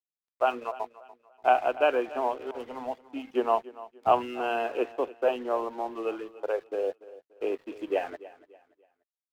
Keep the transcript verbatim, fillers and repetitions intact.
vanno a, a dare diciamo, diciamo, ossigeno a un, e sostegno al mondo delle imprese eh, siciliane.